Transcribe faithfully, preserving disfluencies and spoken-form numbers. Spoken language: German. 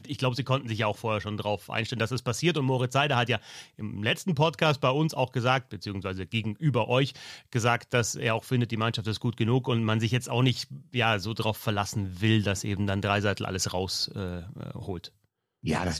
Ich glaube, sie konnten sich ja auch vorher schon darauf einstellen, dass es passiert. Und Moritz Seider hat ja im letzten Podcast bei uns auch gesagt, beziehungsweise gegenüber euch gesagt, dass er auch findet, die Mannschaft ist gut genug und man sich jetzt auch nicht ja so darauf verlassen will, dass eben dann Dreiseitel alles rausholt. Äh, Ja, das,